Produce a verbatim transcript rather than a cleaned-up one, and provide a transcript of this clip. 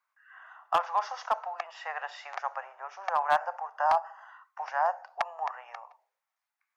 Els gossos que puguin ser agressius o perillosos hauran de portar posat un morrió.